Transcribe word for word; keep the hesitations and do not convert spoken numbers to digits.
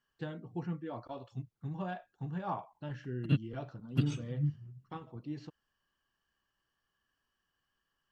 然呼声比较高的蓬蓬佩蓬佩奥，但是也可能因为川普第一次